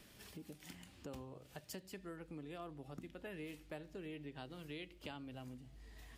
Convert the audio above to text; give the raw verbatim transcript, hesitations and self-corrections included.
ठीक है। तो अच्छे अच्छे प्रोडक्ट मिल गए और बहुत ही, पता है रेट, पहले तो रेट दिखा दूँ, रेट क्या मिला मुझे।